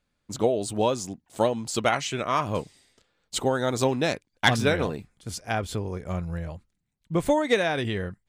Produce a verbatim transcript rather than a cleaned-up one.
goals was from Sebastian Aho, scoring on his own net accidentally. Unreal. Just absolutely unreal. Before we get out of here,